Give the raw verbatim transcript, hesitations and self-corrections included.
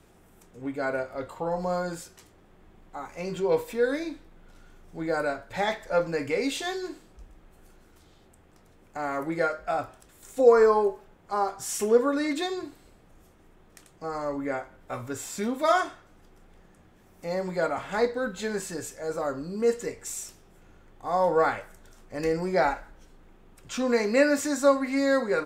We got a, a Chroma's uh, Angel of Fury. We got a Pact of Negation. Uh, we got a foil uh, Sliver Legion. Uh, we got a Vesuva. And we got a Hyper Genesis as our mythics. All right. And then we got True Name Nemesis over here. We got